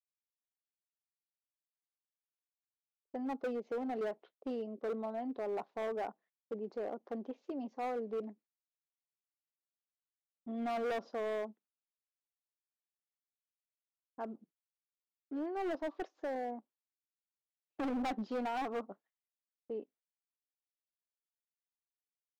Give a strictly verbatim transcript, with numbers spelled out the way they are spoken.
Se no poi se uno li ha tutti in quel momento alla foga e dice ho tantissimi soldi, non lo so. Ab- Non lo so, forse lo immaginavo. Sì.